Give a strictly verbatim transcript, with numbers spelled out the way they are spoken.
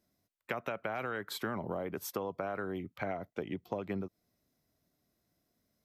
got that battery external, right? It's still a battery pack that you plug into.